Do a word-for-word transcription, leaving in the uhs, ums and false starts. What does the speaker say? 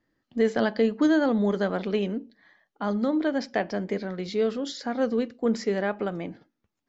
Des de la caiguda del Mur de Berlín, el nombre d'estats antireligiosos s'ha reduït considerablement.